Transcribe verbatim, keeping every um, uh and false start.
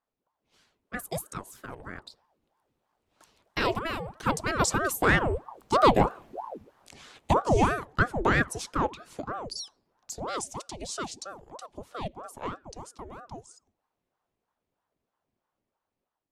Was ist das für ein Wort? Allgemein könnte man wahrscheinlich sagen, die Bibel. In ihr offenbart sich Gott für uns, zunächst durch die Geschichte und die Propheten des Alten Testamentes.